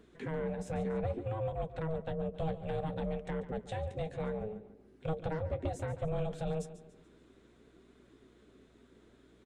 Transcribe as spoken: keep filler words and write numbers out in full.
ฐានស្រីអានេះនាំមកលោកត្រាំបន្តិចបន្តួចនៅរដ្ឋដែលមានការប្រជែងគ្នាខ្លាំងលោកត្រាំពិភាក្សាជាមួយលោកសាលឹង